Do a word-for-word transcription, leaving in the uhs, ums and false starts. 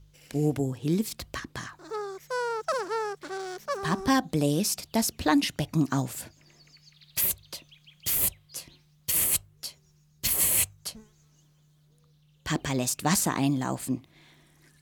Bobo hilft Papa. Papa bläst das Planschbecken auf. Pft, pft, pft, pft. Papa lässt Wasser einlaufen.